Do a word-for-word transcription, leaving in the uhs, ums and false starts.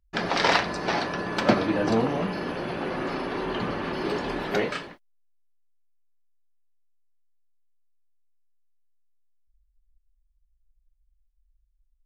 That'll wieder so. Great.